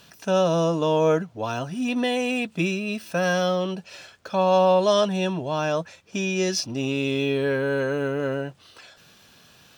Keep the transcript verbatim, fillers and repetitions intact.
the Lord while he may be found. Call on him while he is near.